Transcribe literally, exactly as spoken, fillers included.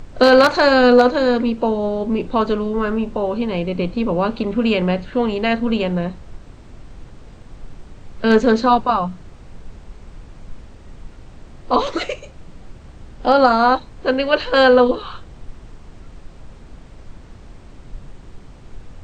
เออแล้วเธอแล้วเธอมีโปรมีพอจะรู้ไหมมีโปรที่ไหนเด็ดๆที่บอกว่ากินทุเรียนไหมช่วงนี้หน้าทุเรียนนะเออเธอชอบเปล่าอ๋อเออเหรอฉันนึกว่าเธอรู้